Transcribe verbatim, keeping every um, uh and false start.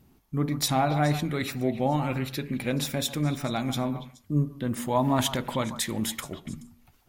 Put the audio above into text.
Nur die zahlreichen durch Vauban errichteten Grenzfestungen verlangsamten den Vormarsch der Koalitionstruppen.